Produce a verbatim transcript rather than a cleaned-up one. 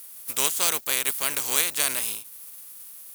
ਦੋ ਸੌ ਰੁਪਏ ਰਿਫੰਡ ਹੋਏ ਜਾਂ ਨਹੀਂ।